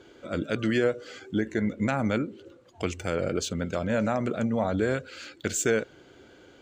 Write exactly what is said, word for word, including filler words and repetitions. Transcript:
الأدوية، لكن نعمل، قلتها لسومين دانية، نعمل أنه على إرساء